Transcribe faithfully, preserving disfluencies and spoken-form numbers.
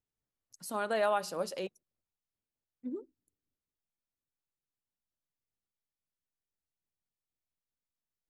Sonra da yavaş yavaş eğitim. Hı hı.